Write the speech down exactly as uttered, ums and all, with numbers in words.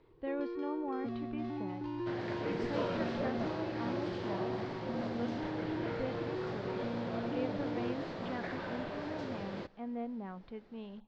There was no more to be said. They placed her carefully on the chest, loosened a bit the curb, gave the reins gently into her hand, and then mounted me.